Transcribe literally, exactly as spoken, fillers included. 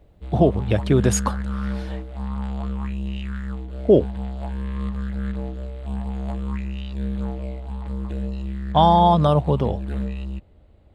おう、野球ですか。ほう。あー、なるほど。